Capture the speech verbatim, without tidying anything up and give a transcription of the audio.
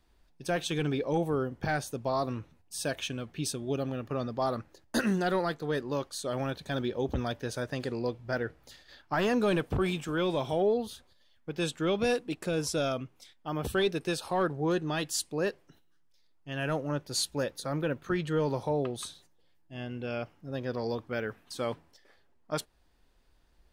it's actually going to be over and past the bottom section of piece of wood I'm going to put on the bottom. I don't like the way it looks, so I want it to kind of be open like this. I think it'll look better. I am going to pre-drill the holes with this drill bit because um, I'm afraid that this hard wood might split, and I don't want it to split. So I'm going to pre-drill the holes, and uh, I think it'll look better. So